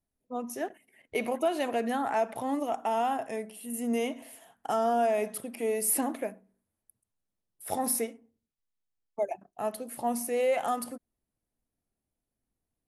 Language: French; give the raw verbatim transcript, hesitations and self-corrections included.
mentir. Et pourtant, j'aimerais bien apprendre à euh, cuisiner un euh, truc euh, simple, français. Voilà, un truc français, un truc.